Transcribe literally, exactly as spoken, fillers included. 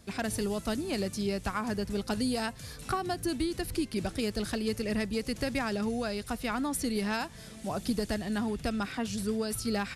الحرس الوطني التي تعهدت بالقضية قامت بتفكيك بقية الخلية الإرهابية التابعة له وإيقاف عناصرها، مؤكدة أنه تم حجز سلاح